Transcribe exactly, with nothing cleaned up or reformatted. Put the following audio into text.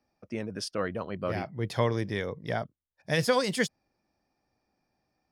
at the end of the story, don't we, Bodhi? Yeah, we totally do. Yeah. And it's so interesting.